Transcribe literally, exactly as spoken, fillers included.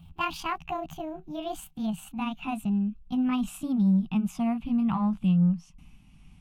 Thou shalt go to Eurystheus thy cousin in Mycenae, and serve him in all things.